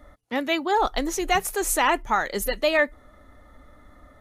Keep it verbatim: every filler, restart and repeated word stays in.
And they will. And see, that's the sad part, is that they are